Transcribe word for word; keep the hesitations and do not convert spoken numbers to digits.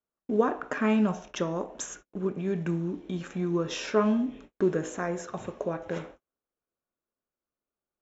What kind of jobs would you do if you were shrunk to the size of a quarter?